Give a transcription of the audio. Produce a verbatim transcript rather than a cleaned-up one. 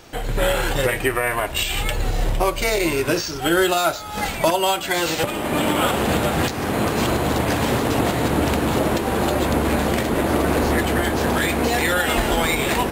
Thank you very much. Okay, this is the very last. All non-transit. Your transit rate, you're an employee.